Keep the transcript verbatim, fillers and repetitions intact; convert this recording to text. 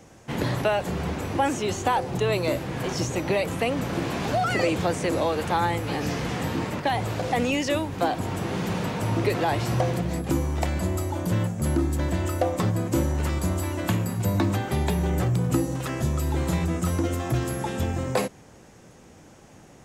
But once you start doing it, it's just a great thing to be positive all the time, and quite unusual, but good life.